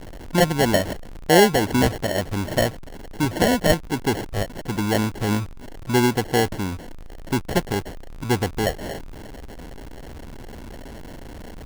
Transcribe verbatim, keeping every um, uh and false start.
Nevertheless, always Mister Evans says he heard as the dispatch to the young King, Louis the Fourteenth, who took it with a bless.